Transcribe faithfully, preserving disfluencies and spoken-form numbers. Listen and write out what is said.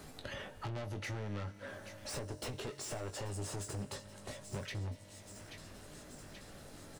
"Another dreamer," said the ticket saliter's assistant, watching them.